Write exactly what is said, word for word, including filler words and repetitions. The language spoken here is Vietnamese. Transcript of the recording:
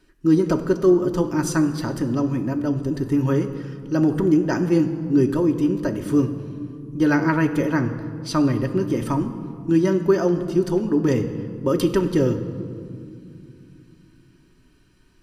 Người dân tộc Cơ Tu ở thôn A Săng, xã Thường Long, huyện Nam Đông, tỉnh Thừa Thiên Huế là một trong những đảng viên, người có uy tín tại địa phương. Già làng A Ray kể rằng, sau ngày đất nước giải phóng, người dân quê ông thiếu thốn đủ bề bởi chỉ trông chờ